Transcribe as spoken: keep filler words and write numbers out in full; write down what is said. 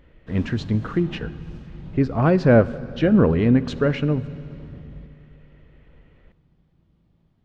Interesting creature. His eyes have generally an expression of